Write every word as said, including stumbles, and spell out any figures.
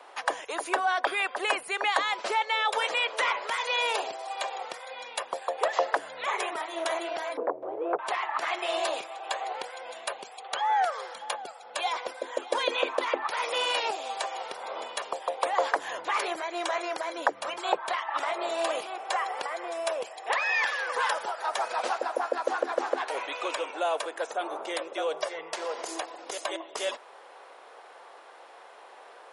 If you agree, please give me an antenna. We need that money. Money, money, money, money. We need that money. Yeah, we need that money. Yeah, money, money, money, money. We need that money. We need that money. Oh, because of love, we can sang again, do it.